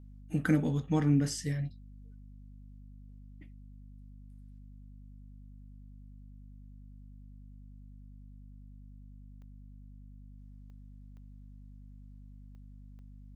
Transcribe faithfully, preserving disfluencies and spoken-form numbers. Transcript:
ممكن ابقى بتمرن بس يعني.